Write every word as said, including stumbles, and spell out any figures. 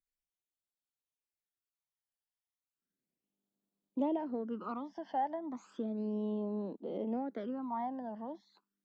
لا لا هو بيبقى رز فعلا، بس يعني نوع تقريبا معين من الرز